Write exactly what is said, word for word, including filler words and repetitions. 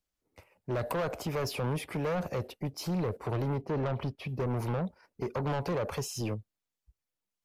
La coactivation musculaire est utile pour limiter l'amplitude des mouvements et augmenter la précision.